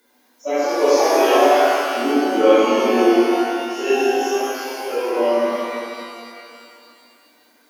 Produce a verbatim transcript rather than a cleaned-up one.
cinq cent soixante et un route de la Ville de seize cinq cent quatre-vingt-dix.